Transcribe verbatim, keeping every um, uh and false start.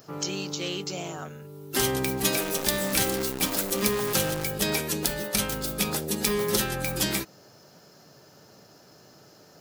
D J Dam.